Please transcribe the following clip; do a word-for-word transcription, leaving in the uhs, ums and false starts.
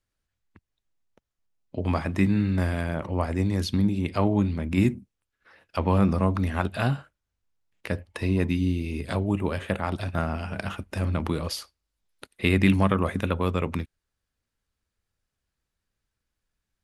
وبعدين آه، وبعدين يا زميلي أول ما جيت أبويا ضربني علقة. كانت هي دي أول وآخر علقة أنا أخدتها من أبويا أصلا. هي دي المرة الوحيدة اللي أبويا ضربني.